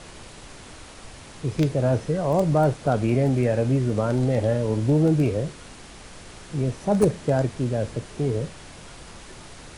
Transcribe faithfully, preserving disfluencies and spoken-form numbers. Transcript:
इसी तरह से और बाज़ ताबीरें भी अरबी ज़ुबान में हैं, उर्दू में भी हैं, ये सब इख्तियार की जा सकती हैं।